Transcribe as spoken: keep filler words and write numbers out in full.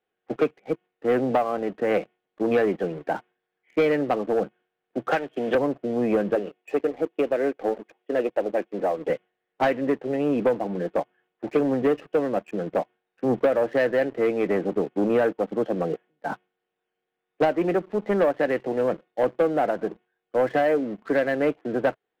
북핵 핵 대응 방안에 대해 논의할 예정입니다. 씨엔엔 방송은 북한 김정은 국무위원장이 최근 핵 개발을 더욱 촉진하겠다고 밝힌 가운데 바이든 대통령이 이번 방문에서 북핵 문제에 초점을 맞추면서 중국과 러시아에 대한 대응에 대해서도 논의할 것으로 전망했습니다. 블라디미르 푸틴 러시아 대통령은 어떤 나라든 러시아의 우크라이나 내 군사작